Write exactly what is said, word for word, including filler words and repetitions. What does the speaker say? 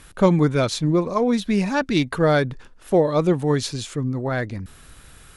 "Come with us, and we'll always be happy," cried four other voices from the wagon.